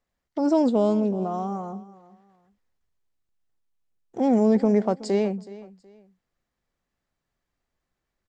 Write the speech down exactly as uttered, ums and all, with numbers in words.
삼성 좋아하는구나. 응, 오늘 경기 봤지.